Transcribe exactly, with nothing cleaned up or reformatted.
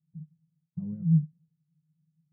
However,